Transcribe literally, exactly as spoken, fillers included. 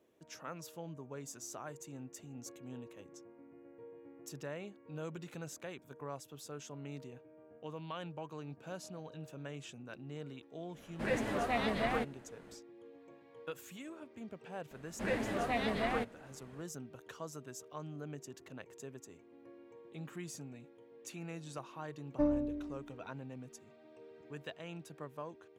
to transform the way society and teens communicate. Today, nobody can escape the grasp of social media, or the mind-boggling personal information that nearly all humans have at their fingertips. But few have been prepared for this next level that has arisen because of this unlimited connectivity. Increasingly, teenagers are hiding behind a cloak of anonymity, with the aim to provoke